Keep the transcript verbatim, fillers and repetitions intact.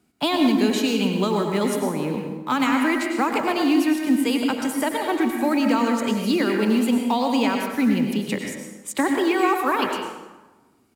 and negotiating lower bills for you. On average, Rocket Money users can save up to seven hundred forty dollars a year when using all the app's premium features. Start the year off right.